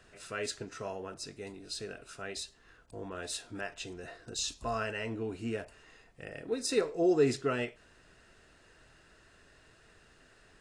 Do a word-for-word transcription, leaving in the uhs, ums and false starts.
Face control, once again, you can see that face almost matching the, the spine angle here. Uh, we see all these great